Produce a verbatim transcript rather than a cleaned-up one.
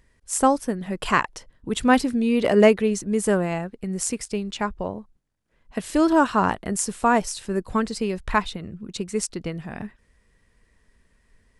Sultan, her cat, which might have mewed Allegri's Miserere in the Sixtine Chapel, had filled her heart and sufficed for the quantity of passion which existed in her.